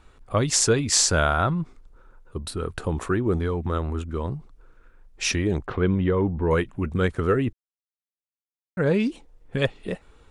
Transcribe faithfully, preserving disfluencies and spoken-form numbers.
"I say, Sam," observed Humphrey when the old man was gone, "she and Clym Yeobright would make a very... eh?